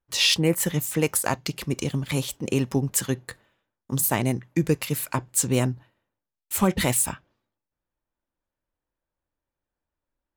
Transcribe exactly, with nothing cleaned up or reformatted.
schnellt sie reflexartig mit ihrem rechten Ellbogen zurück, um seinen Übergriff abzuwehren. Volltreffer.